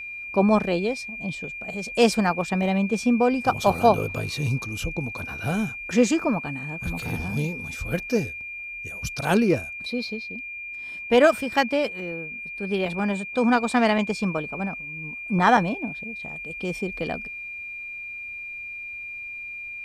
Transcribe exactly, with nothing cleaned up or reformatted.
como reyes en sus países. Es una cosa meramente simbólica. Estamos Ojo. hablando de países incluso como Canadá. Sí, sí, como Canadá. Como es que Canadá. es muy, muy fuerte. Y Australia. Sí, sí, sí. Pero fíjate, eh, tú dirías, bueno, esto es una cosa meramente simbólica. Bueno, nada menos, ¿eh? O sea, que hay que decir que la...